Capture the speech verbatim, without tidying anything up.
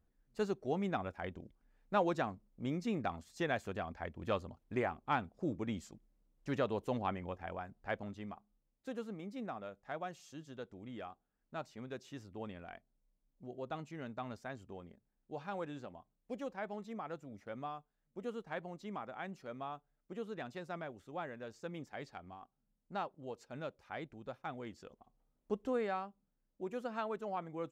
这是国民党的台独。那我讲民进党现在所讲的台独叫什么？两岸互不隶属，就叫做中华民国台湾，台澎金马，这就是民进党的台湾实质的独立啊。那请问这七十多年来，我我当军人当了三十多年，我捍卫的是什么？不就台澎金马的主权吗？不就是台澎金马的安全吗？不就是两千三百五十万人的生命财产吗？那我成了台独的捍卫者吗？不对啊，我就是捍卫中华民国的